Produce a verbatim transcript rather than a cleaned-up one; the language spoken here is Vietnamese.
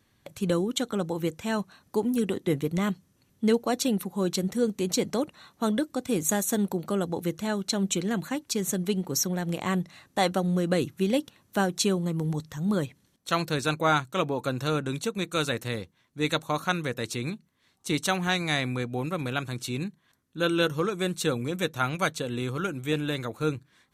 thi đấu cho câu lạc bộ Viettel cũng như đội tuyển Việt Nam. Nếu quá trình phục hồi chấn thương tiến triển tốt, Hoàng Đức có thể ra sân cùng câu lạc bộ Viettel trong chuyến làm khách trên sân Vinh của Sông Lam Nghệ An tại vòng mười bảy V-League vào chiều ngày mùng một tháng mười. Trong thời gian qua, câu lạc bộ Cần Thơ đứng trước nguy cơ giải thể vì gặp khó khăn về tài chính. Chỉ trong hai ngày mười bốn và mười lăm tháng chín, lần lượt huấn luyện viên trưởng Nguyễn Việt Thắng và trợ lý huấn luyện viên Lê Ngọc Hưng